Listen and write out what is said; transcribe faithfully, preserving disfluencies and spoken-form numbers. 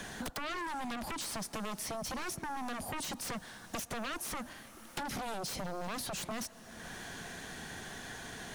актуальными, нам хочется оставаться интересными, нам хочется оставаться инфлюенсерами, раз уж нас